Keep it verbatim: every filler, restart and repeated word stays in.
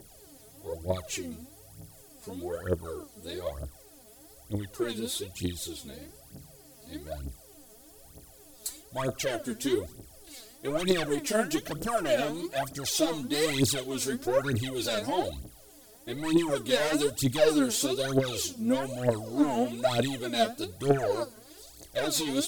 or watching from wherever they are. And we pray this in Jesus' name. Amen. Mark chapter two. And when he had returned to Capernaum, after some days it was reported he was at home. And many were gathered together, so there was no more room, not even at the door. As he was